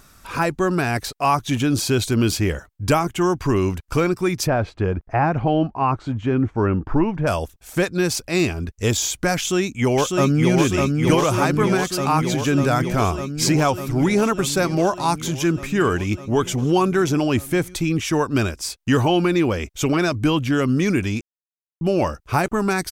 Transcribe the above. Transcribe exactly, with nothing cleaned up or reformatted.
HyperMax Oxygen System is here. Doctor-approved, clinically tested, at-home oxygen for improved health, fitness, and especially your immunity. Your, your, Go to hypermax oxygen dot com. See how three hundred percent more oxygen purity works wonders in only fifteen short minutes. You're home anyway, so why not build your immunity more? HyperMax